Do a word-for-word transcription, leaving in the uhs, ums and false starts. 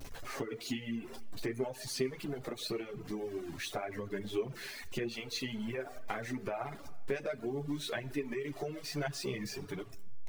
foi que teve uma oficina que minha professora do estágio organizou, que a gente ia ajudar pedagogos a entenderem como ensinar ciência, entendeu?